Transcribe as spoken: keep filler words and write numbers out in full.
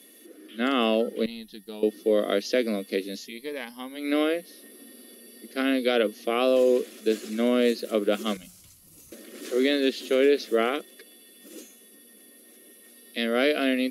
Now we need to go for our second location. So you hear that humming noise? You kind of got to follow the noise of the humming. So we're going to destroy this rock. And right underneath